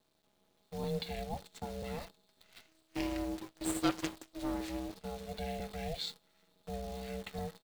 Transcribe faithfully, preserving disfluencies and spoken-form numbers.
one table from that, and the sixth version of the database will enter